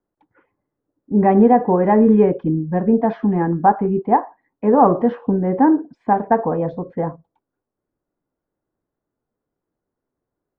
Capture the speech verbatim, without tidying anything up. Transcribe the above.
Gainerako eragileekin berdintasunean bat egitea edo hauteskundeetan zartakoa jasotzea.